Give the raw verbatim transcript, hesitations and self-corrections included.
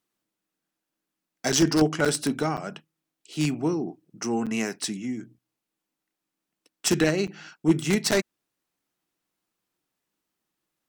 As you draw close to God, He will draw near to you. Today, would you take